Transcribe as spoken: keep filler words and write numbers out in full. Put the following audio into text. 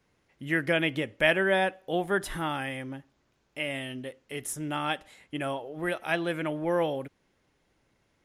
you're going to get better at over time. And it's not, you know, we're, I live in a world